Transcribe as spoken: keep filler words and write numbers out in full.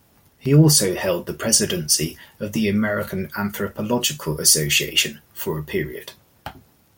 He also held the presidency of the American Anthropological Association for a period.